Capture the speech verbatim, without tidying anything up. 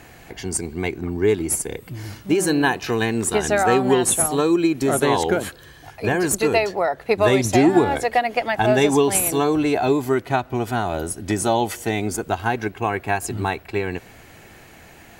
and can make them really sick. Mm-hmm. These are natural enzymes. They will natural. slowly dissolve. They're as good. Do they work? People they always say, do oh, work. Is it going to get my clothes And they will clean? slowly, over a couple of hours, dissolve things that the hydrochloric acid mm. might clear in a